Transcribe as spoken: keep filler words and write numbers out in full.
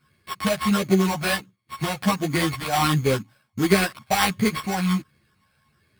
catching up a little bit. Still a couple games behind, but we got five picks for you.